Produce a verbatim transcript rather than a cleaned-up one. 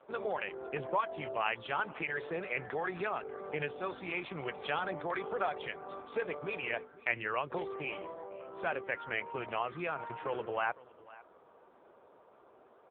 in the Morning is brought to you by John Peterson and Gordy Young in association with John and Gordy Productions, Civic Media, and your Uncle Steve. Side effects may include nausea, uncontrollable appetite.